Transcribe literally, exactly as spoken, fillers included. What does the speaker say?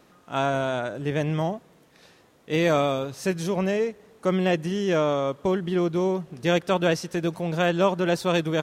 à l'événement. Et euh, cette journée, comme l'a dit euh, Paul Bilodeau, directeur de la Cité de Congrès, lors de la soirée d'ouverture,